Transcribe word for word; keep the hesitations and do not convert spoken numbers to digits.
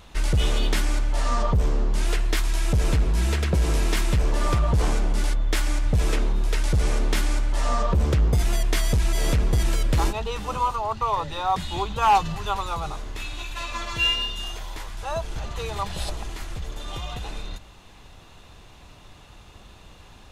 এই পরিমাণ অটো দেয়া বইলা বোঝানো যাবে না। গেলাম